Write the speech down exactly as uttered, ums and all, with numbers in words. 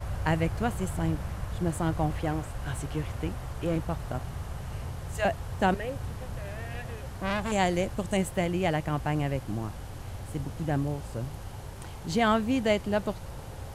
Avec toi, c'est simple. Je me sens en confiance, en sécurité et important. Tu as, tu as même Montréalais pour t'installer à la campagne avec moi. C'est beaucoup d'amour, ça. J'ai envie d'être là pour